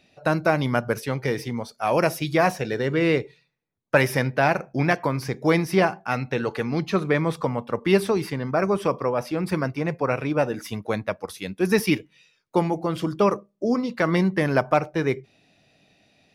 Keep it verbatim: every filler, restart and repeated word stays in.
tanta animadversión que decimos, ahora sí ya se le debe presentar una consecuencia ante lo que muchos vemos como tropiezo y sin embargo su aprobación se mantiene por arriba del cincuenta por ciento. Es decir, como consultor únicamente en la parte de